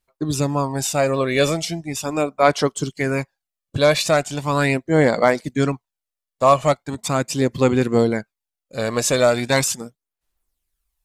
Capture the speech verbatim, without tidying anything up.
bir zaman vesaire olur. Yazın çünkü insanlar daha çok Türkiye'de plaj tatili falan yapıyor ya. Belki diyorum daha farklı bir tatil yapılabilir böyle. Ee, mesela gidersin